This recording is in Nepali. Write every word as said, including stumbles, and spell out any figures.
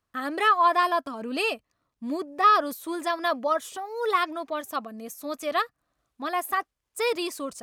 हाम्रा अदालतहरूले मुद्दाहरू सुल्झाउन वर्षौँ लाग्नुपर्छ भन्ने सोचेर मलाई साँच्चै रिस उठ्छ।